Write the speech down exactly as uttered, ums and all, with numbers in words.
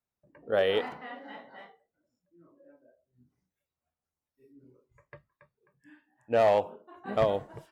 right? No, no.